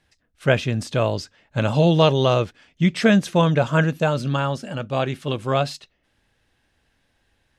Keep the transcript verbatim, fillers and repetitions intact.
fresh installs, and a whole lot of love, you transformed one hundred thousand miles and a body full of rust